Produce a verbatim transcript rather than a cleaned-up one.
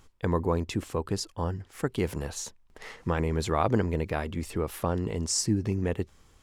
and we're going to focus on forgiveness. My name is Rob, and I'm going to guide you through a fun and soothing meditation.